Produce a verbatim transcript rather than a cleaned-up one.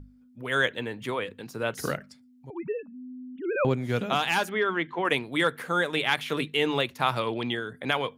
wear it and enjoy it. And so that's correct. What we did. I wouldn't go to uh, as we are recording, we are currently actually in Lake Tahoe when you're and now